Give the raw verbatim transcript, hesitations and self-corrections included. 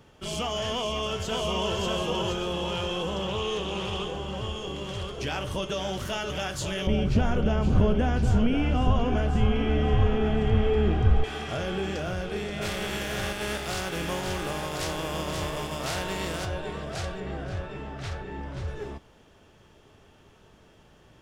گر خدا خلقت نمی کردم خودت می آمدی. علی علی علی مولا علی علی